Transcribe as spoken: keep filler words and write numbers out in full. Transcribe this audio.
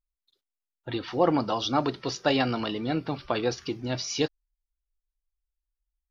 Реформа должна быть постоянным элементом в повестке дня всех